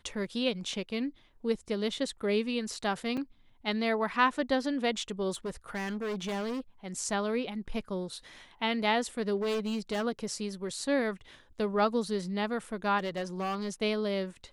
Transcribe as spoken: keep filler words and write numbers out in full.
turkey and chicken with delicious gravy and stuffing, and there were half a dozen vegetables with cranberry jelly and celery and pickles. And as for the way these delicacies were served, the Ruggleses never forgot it as long as they lived.